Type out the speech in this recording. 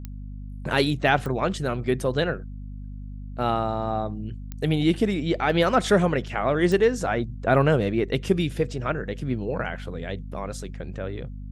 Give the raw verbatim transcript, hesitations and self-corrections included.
I eat that for lunch, and then I'm good till dinner. Um, I mean, you could. I mean, I'm not sure how many calories it is. I I don't know. Maybe it, it could be fifteen hundred. It could be more, actually. I honestly couldn't tell you.